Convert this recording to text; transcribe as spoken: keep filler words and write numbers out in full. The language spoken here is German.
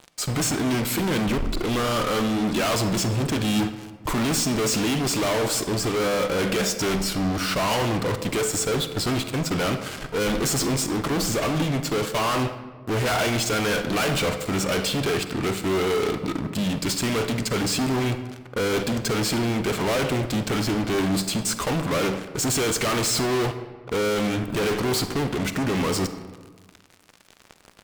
so ein bisschen in den Fingern juckt, immer ähm, ja, so ein bisschen hinter die Kulissen des Lebenslaufs unserer äh, Gäste zu schauen und auch die Gäste selbst persönlich kennenzulernen, ähm, ist es uns ein großes Anliegen zu erfahren, woher eigentlich deine Leidenschaft für das I T-Recht oder für die, das Thema Digitalisierung, äh, Digitalisierung der Verwaltung, Digitalisierung der Justiz kommt, weil es ist ja jetzt gar nicht so ähm, ja, der große Punkt im Studium. Also